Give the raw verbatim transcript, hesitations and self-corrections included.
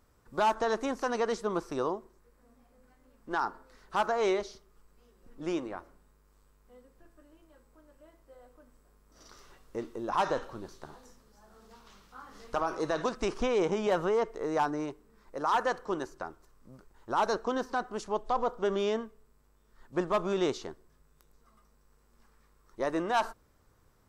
بعد ثلاثين سنة قديش بدهم يصيروا؟ نعم. هذا ايش؟ لينير. دكتور في اللينير بكون الريت كونستانت. العدد كونستانت. طبعا اذا قلتي كي هي الريت يعني العدد كونستانت. العدد كونستانت مش مرتبط بمين؟ بالبوبوليشن. يعني الناس